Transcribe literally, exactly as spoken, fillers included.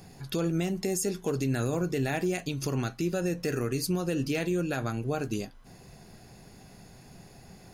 Actualmente es el coordinador del área informativa de terrorismo del diario La Vanguardia.